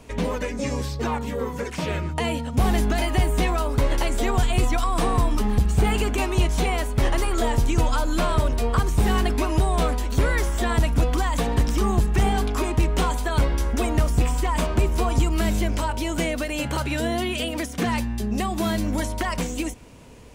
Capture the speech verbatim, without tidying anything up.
More than you, stop your eviction. Ay, one is better than zero, and zero is your own home. Sega gave me a chance, and they left you alone. I'm Sonic with more, you're Sonic with less. You failed creepypasta with no success. Before you mention popularity, popularity ain't respect. No one respects you.